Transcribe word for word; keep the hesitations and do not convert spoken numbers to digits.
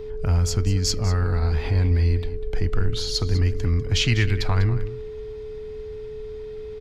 Uh, so these are uh, handmade papers, so they make them a sheet at a time.